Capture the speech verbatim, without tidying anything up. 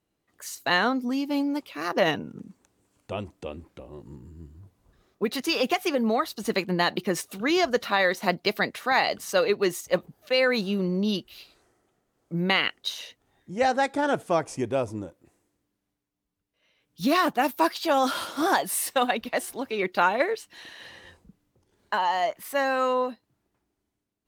found leaving the cabin. Dun, dun, dun. Which is, it gets even more specific than that because three of the tires had different treads. So it was a very unique match. Yeah, that kind of fucks you, doesn't it? Yeah, that fucks you a lot. So I guess look at your tires. Uh, so